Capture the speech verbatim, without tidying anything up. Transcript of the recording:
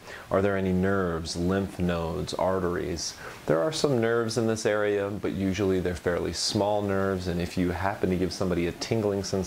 Are there any nerves, lymph nodes, arteries? There are some nerves in this area, but usually they're fairly small nerves, and if you happen to give somebody a tingling sensation,